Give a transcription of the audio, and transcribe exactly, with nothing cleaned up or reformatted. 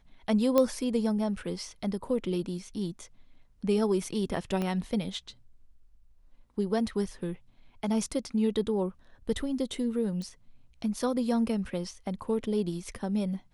and you will see the young Empress and the court ladies eat. They always eat after I am finished." We went with her, and I stood near the door between the two rooms, and saw the young Empress and court ladies come in